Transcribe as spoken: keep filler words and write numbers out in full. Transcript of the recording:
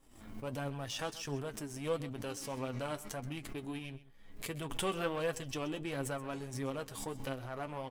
و در مشهد شهرت زیادی به دست آورده است تبریک بگوییم که دکتر روایت جالبی از اولین زیارت خود در حرم